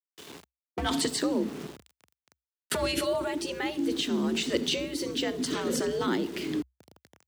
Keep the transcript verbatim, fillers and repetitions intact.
Not at all. For we've already made the charge that Jews and Gentiles alike